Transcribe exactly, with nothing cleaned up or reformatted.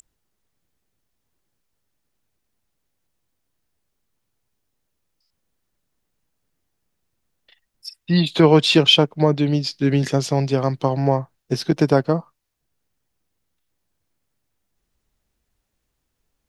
Si je te retire chaque mois deux mille, deux mille cinq cents dirhams par mois, est-ce que tu es d'accord?